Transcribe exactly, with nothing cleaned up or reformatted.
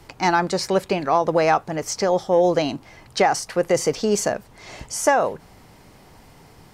and I'm just lifting it all the way up, and it's still holding just with this adhesive. So